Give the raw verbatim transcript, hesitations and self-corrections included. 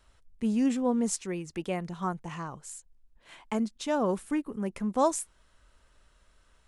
The usual mysteries began to haunt the house, and Joe frequently convulsed